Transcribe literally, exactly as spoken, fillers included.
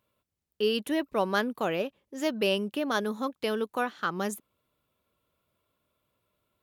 এইটোৱে প্ৰমাণ কৰে যে বেংকে মানুহক তেওঁলোকৰ সামাজিক